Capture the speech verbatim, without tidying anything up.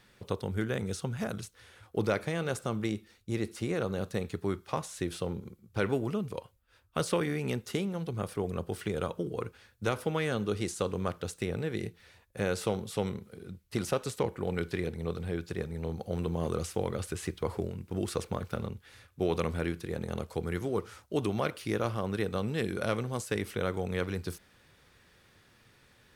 pratat om hur länge som helst. Och där kan jag nästan bli irriterad när jag tänker på hur passiv som Per Bolund var. Han sa ju ingenting om de här frågorna på flera år. Där får man ju ändå hissa då Märta Stenevi eh, som, som tillsatte startlåneutredningen och den här utredningen om, om de allra svagaste situation på bostadsmarknaden. Båda de här utredningarna kommer i vår. Och då markerar han redan nu, även om han säger flera gånger jag vill inte